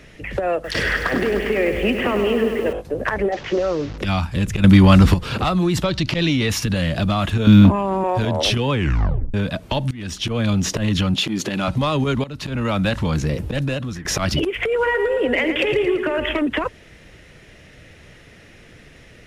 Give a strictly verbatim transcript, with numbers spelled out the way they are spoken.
So I'm being serious. You tell me who's going to. I'd love to know. Yeah, it's going to be wonderful. Um, we spoke to Kelly yesterday about her oh. her joy, her obvious joy on stage on Tuesday night. My word, what a turnaround that was, eh? That that was exciting. You see what I mean? And Kelly, who goes from top